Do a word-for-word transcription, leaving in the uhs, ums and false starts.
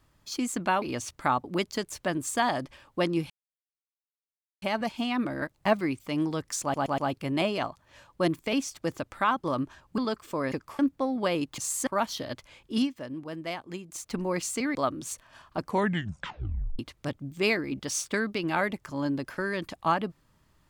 She's about this problem, which it's been said, when you have a hammer, everything looks like, like, like a nail. When faced with a problem, we look for a simple way to crush it, even when that leads to more serious problems. According to a but very disturbing article in the current auto